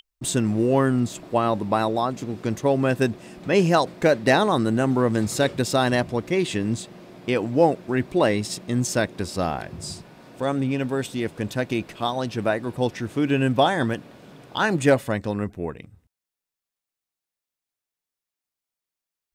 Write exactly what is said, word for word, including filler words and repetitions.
Thompson warns while the biological control method may help cut down on the number of insecticide applications, it won't replace insecticides. From the University of Kentucky College of Agriculture, Food and Environment, I'm Jeff Franklin reporting.